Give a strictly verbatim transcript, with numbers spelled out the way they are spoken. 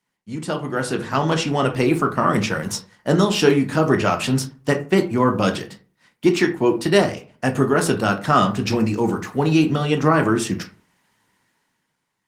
You tell Progressive how much you want to pay for car insurance, and they'll show you coverage options that fit your budget. Get your quote today at progressive dot com to join the over twenty-eight million drivers who... Tr-